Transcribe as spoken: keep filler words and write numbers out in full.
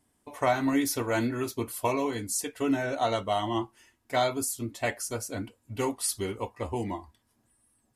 Primary surrenders would follow in Citronelle, Alabama, Galveston, Texas, and Dokesville, Oklahoma.